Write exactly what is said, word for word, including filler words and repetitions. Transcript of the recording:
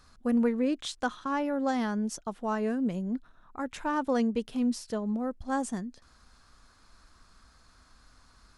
When we reached the higher lands of Wyoming, our traveling became still more pleasant.